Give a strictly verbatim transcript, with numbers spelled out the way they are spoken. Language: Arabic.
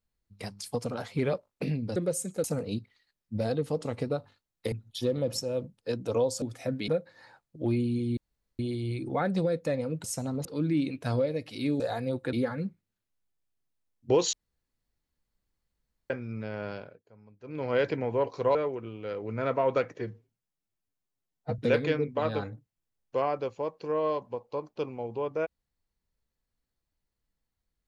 كانت الفترة الأخيرة بس بس أنت مثلا إيه، بقالي فترة كده الجيم بسبب الدراسة وبتحب إيه و... وعندي هوايات تانية. ممكن السنة مثلا تقول لي أنت هواياتك إيه يعني وكده يعني. بص، كان كان من ضمن هواياتي موضوع القراءة وال... وإن أنا بقعد أكتب. طب ده جميل لكن جدا بعد يعني. بعد فترة بطلت الموضوع ده.